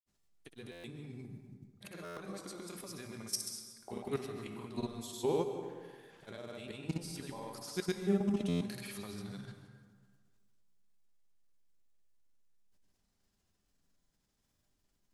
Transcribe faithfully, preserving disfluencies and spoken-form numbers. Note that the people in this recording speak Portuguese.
Ele é bem... Agora tem mais coisas a fazer, né? Mas quando eu joguei, quando lançou, era bem sandbox. Você teria muito o que fazer, né?